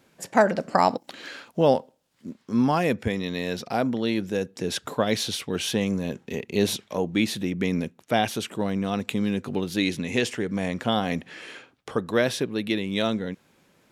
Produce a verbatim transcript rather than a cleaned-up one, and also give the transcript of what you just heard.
It's part of the problem. Well, my opinion is I believe that this crisis we're seeing, that is obesity being the fastest growing non-communicable disease in the history of mankind, progressively getting younger.